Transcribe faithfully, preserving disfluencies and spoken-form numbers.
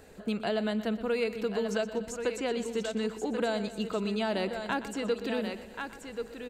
Ostatnim elementem projektu był zakup specjalistycznych ubrań i kominiarek, akcje do których